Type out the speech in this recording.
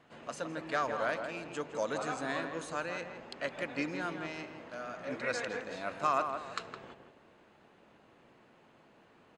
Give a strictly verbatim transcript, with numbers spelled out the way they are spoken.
असल में क्या हो रहा है कि जो कॉलेजेस हैं वो सारे एकेडेमिया में इंटरेस्ट लेते हैं, अर्थात